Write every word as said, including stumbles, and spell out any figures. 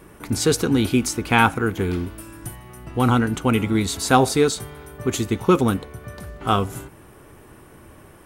consistently heats the catheter to one hundred twenty degrees Celsius, which is the equivalent of